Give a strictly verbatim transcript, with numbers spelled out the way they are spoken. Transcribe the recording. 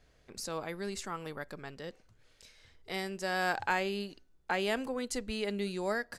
So I really strongly recommend it. And uh, I I am going to be in New York